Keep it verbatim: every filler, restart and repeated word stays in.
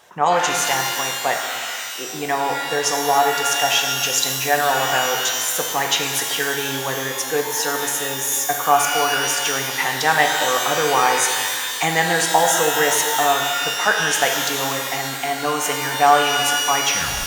technology standpoint, but y- you know, there's a lot of discussion just in general about supply chain security, whether it's goods, services across borders during a pandemic or otherwise. And then there's also risk of the partners that you deal with and, and those in your value and supply chain.